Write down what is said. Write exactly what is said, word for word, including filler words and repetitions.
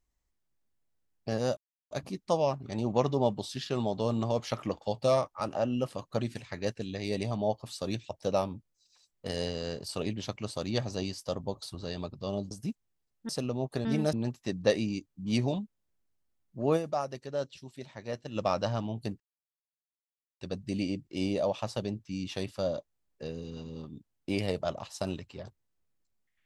آه، اكيد طبعا يعني. وبرضه ما تبصيش للموضوع ان هو بشكل قاطع، على الاقل فكري في الحاجات اللي هي ليها مواقف صريحه بتدعم آه، اسرائيل بشكل صريح، زي ستاربكس وزي ماكدونالدز دي. بس اللي ممكن دي الناس ان انت تبداي بيهم، وبعد كده تشوفي الحاجات اللي بعدها ممكن تبدلي ايه بايه، او حسب انت شايفه آه، ايه هيبقى الاحسن لك يعني.